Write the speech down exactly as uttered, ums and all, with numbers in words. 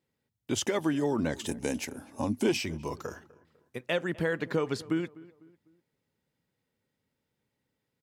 Discover your next adventure on Fishing Booker. In every pair of Tecovas boot,